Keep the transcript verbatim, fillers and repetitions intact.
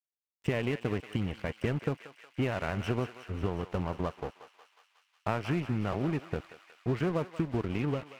фиолетово-синих оттенков и оранжевых с золотом облаков. А жизнь на улицах уже вовсю бурлила